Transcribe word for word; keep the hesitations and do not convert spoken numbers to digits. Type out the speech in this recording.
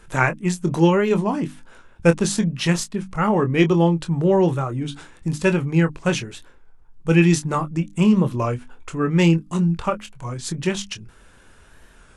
That is the glory of life, that the suggestive power may belong to moral values instead of mere pleasures, but it is not the aim of life to remain untouched by suggestion.